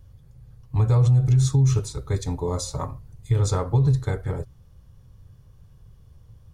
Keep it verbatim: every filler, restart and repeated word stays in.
Мы должны прислушаться к этим голосам и разработать кооперативные